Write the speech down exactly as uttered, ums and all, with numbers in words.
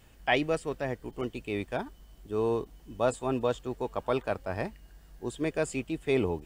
Tie बस होता है टू ट्वेंटी के वी का, जो बस वन बस टू को कपल करता है, उसमें का सीटी फेल हो गया।